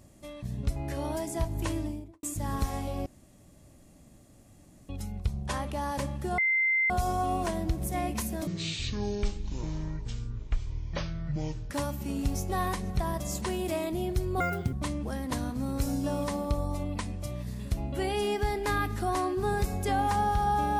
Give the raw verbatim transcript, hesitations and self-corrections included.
'Cause I feel it inside. I gotta go and take some sugar. My coffee's not that sweet anymore when I'm alone. Baby, knock on the door.